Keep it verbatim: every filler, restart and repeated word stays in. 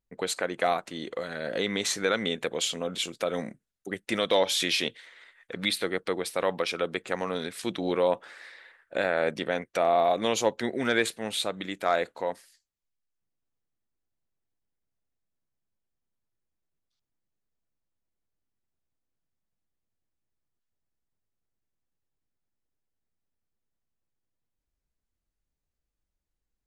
comunque scaricati eh, e immessi nell'ambiente possono risultare un pochettino tossici e visto che poi questa roba ce la becchiamo noi nel futuro, eh, diventa, non lo so, più una responsabilità, ecco.